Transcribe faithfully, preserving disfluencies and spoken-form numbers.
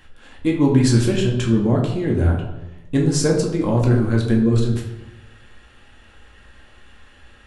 It will be sufficient to remark here that, in the sense of the author who has been most